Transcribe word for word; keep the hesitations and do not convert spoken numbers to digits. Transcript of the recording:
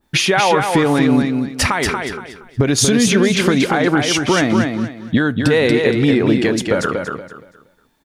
shower, shower feeling, feeling tired. tired. But as but soon as, as you reach for the Irish Spring, Spring, your day, day immediately gets, immediately gets better. better.